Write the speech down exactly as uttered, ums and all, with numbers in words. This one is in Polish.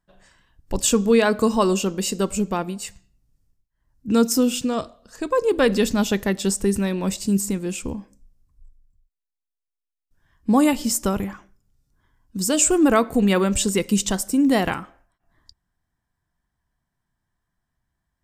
Potrzebuję alkoholu, żeby się dobrze bawić. No cóż, no, chyba nie będziesz narzekać, że z tej znajomości nic nie wyszło. Moja historia. W zeszłym roku miałem przez jakiś czas Tindera.